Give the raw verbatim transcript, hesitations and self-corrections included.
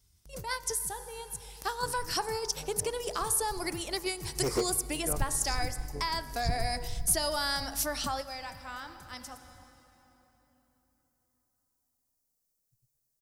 Back to Sundance. I love our coverage. It's gonna be awesome. We're gonna be interviewing the coolest, biggest, best stars ever. So um, for Hollywear dot com, I'm Chelsea.